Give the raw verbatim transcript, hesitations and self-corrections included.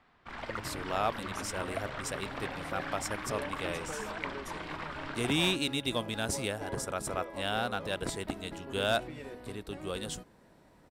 sulap. Ini bisa lihat, bisa intip nih tanpa sensor nih guys. Jadi ini dikombinasi ya, ada serat-seratnya, nanti ada shadingnya juga. Jadi tujuannya